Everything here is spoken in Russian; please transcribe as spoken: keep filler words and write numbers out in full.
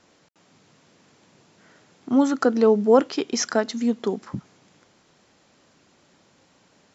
музыка для уборки искать в ютуб